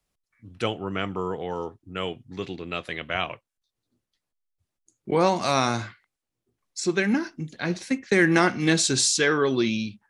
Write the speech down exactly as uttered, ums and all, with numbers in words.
don't remember or know little to nothing about? Well, uh, so they're not, I think they're not necessarily